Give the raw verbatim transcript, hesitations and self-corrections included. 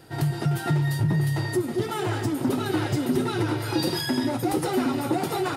Gimana, gimana, gimana? Motor sana, motor sana.